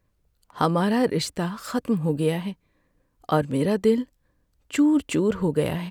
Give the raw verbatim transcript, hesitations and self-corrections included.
ہمارا رشتہ ختم ہو گیا ہے اور میرا دل چور چور ہو گیا ہے۔